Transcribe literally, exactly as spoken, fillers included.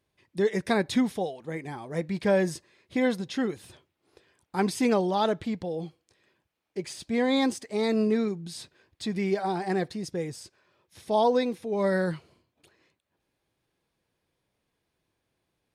there, it's kind of twofold right now, right? Because here's the truth. I'm seeing a lot of people, experienced and noobs to the uh, N F T space, falling for